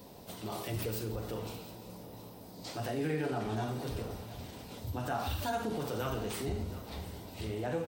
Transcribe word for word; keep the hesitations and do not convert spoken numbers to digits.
まあ、勉強すること、またいろいろな学ぶこと、また働くことなどですね、えー、やる